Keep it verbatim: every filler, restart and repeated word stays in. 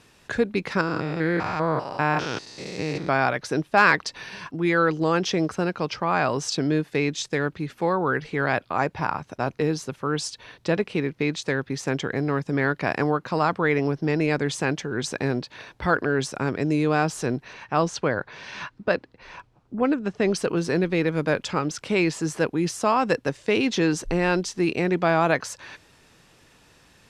could become antibiotics. In fact, we are launching clinical trials to move phage therapy forward here at I PATH. That is the first dedicated phage therapy center in North America, and we're collaborating with many other centers and partners um, in the U S and elsewhere. But one of the things that was innovative about Tom's case is that we saw that the phages and the antibiotics